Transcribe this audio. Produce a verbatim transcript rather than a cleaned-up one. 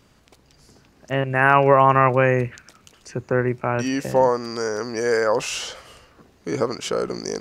And now we're on our way to thirty-five. You find them, yeah. I'll sh we haven't showed them the